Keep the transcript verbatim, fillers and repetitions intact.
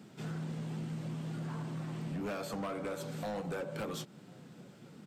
You have somebody that's on that pedestal.